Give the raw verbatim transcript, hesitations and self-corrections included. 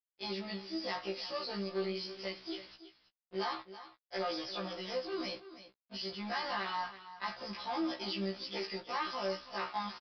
Et je me dis, il y a quelque chose au niveau législatif, là, alors il y a sûrement des raisons, mais j'ai du mal à, à comprendre, et je me dis quelque part, euh, ça